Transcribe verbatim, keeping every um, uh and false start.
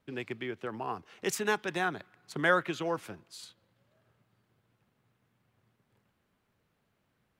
and they could be with their mom. It's an epidemic. It's America's orphans.